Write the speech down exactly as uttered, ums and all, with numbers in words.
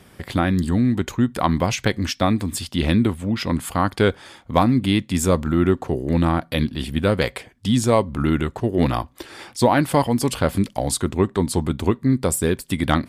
der kleinen Jungen betrübt am Waschbecken stand und sich die Hände wusch und fragte, wann geht dieser blöde Corona endlich wieder weg? Dieser blöde Corona. So einfach und so treffend ausgedrückt und so bedrückend, dass selbst die Gedanken